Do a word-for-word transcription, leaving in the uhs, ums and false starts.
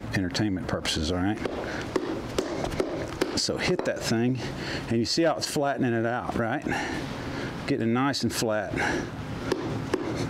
entertainment purposes, all right? So hit that thing, and you see how it's flattening it out, right? Getting nice and flat.